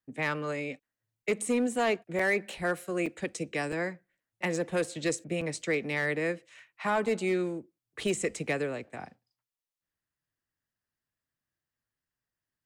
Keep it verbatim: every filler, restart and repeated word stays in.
family. It seems like very carefully put together as opposed to just being a straight narrative. How did you piece it together like that?